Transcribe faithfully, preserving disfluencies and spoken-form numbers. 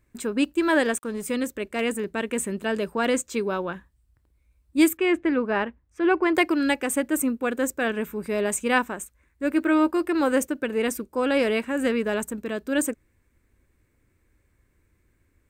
víctima de las condiciones precarias del Parque Central de Juárez, Chihuahua. Y es que este lugar solo cuenta con una caseta sin puertas para el refugio de las jirafas, lo que provocó que Modesto perdiera su cola y orejas debido a las temperaturas